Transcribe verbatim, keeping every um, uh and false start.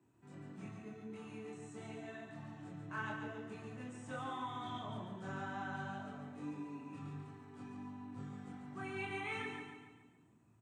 You can be the sinner, I could be the song I'll be.